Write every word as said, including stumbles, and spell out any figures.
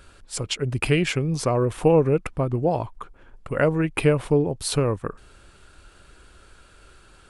Such indications are afforded by the walk to every careful observer.